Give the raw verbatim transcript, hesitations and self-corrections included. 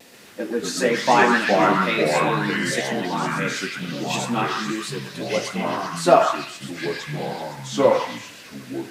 let's say five minutes on pace or six minutes on pace. It's just not conducive to what's going on. So,